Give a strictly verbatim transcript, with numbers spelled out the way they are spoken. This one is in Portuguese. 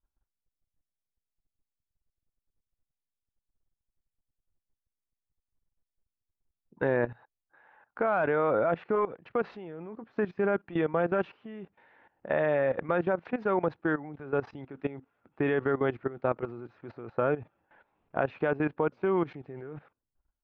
É. Cara, eu acho que eu, tipo assim, eu nunca precisei de terapia, mas acho que, é, mas já fiz algumas perguntas assim que eu tenho, teria vergonha de perguntar para as outras pessoas, sabe? Acho que às vezes pode ser útil, entendeu?